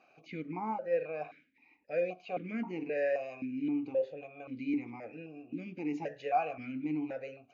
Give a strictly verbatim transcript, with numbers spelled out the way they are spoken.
Met Your Mother, How I Met Your Mother, eh, non te lo so nemmeno dire, ma mm, non per esagerare, ma almeno una ventina